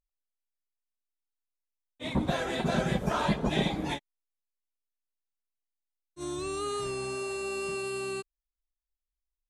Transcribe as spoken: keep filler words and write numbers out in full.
Very, very frightening.